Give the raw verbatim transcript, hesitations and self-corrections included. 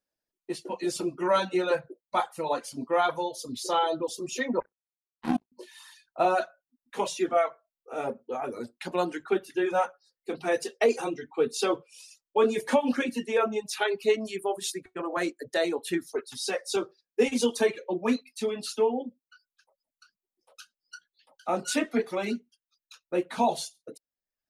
is put in some granular backfill, like some gravel, some sand, or some shingle. Uh, costs you about uh, I don't know, a couple hundred quid to do that, compared to eight hundred quid. So when you've concreted the onion tank in, you've obviously got to wait a day or two for it to set. So these will take a week to install. And typically, they cost